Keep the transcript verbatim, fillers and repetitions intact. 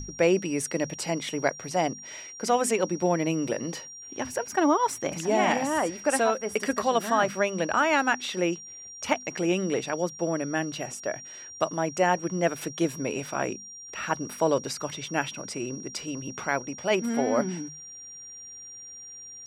the baby is going to potentially represent? Because obviously it'll be born in England. Yeah, I was going to ask this. Yes. Yeah, yeah, you've got to so have this. It could qualify now. For England. I am actually technically English. I was born in Manchester, but my dad would never forgive me if I hadn't followed the Scottish national team, the team he proudly played mm. for.